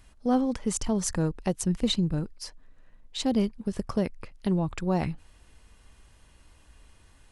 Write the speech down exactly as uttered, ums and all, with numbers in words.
leveled his telescope at some fishing boats, shut it with a click, and walked away.